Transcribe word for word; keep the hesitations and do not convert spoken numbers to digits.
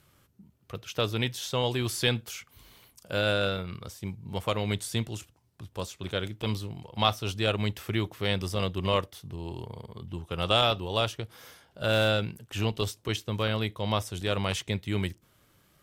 pronto, os Estados Unidos são ali o centro, uh, assim, de uma forma muito simples. Posso explicar aqui. Temos massas de ar muito frio que vêm da zona do norte do, do Canadá, do Alasca, uh, que juntam-se depois também ali com massas de ar mais quente e úmido